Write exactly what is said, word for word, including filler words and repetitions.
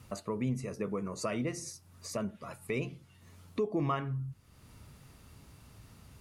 las provincias de Buenos Aires, Santa Fe, Tucumán,